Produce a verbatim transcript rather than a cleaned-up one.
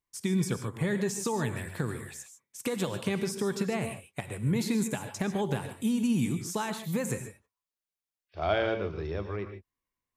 Students are prepared to soar in their careers. Schedule a campus tour today at admissions.temple.edu slash visit. Tired of the every...